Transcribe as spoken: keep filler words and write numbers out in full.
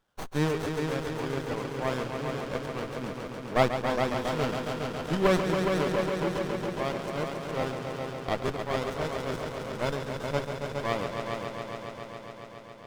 Still implement orders that require human expertise, like like insurance. We work with individuals by providing financial strategies, identifying tech risks, and managing tech compliance.